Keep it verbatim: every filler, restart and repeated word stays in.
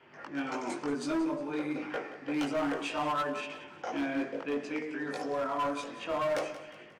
You know, presumably these aren't charged. Uh, they take three or four hours to charge.